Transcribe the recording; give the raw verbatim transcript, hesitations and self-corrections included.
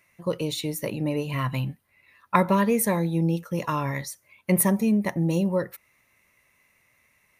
issues that you may be having. Our bodies are uniquely ours, and something that may work